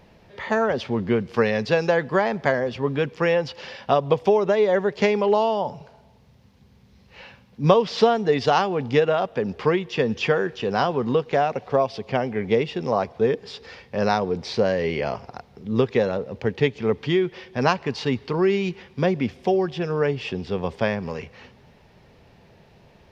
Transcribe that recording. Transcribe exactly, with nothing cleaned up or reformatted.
parents were good friends, and their grandparents were good friends uh, before they ever came along. Most Sundays I would get up and preach in church, and I would look out across the congregation like this, and I would say, uh, look at a, a particular pew, and I could see three, maybe four generations of a family.